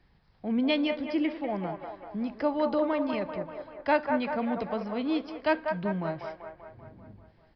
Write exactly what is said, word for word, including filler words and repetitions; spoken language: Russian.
У меня нету телефона, никого дома нету. Как мне кому-то позвонить, как ты думаешь?